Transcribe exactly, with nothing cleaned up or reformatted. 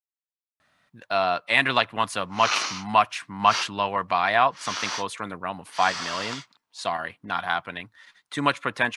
Uh, Anderlecht wants a much, much, much lower buyout, something closer in the realm of five million. Sorry, not happening. Too much potential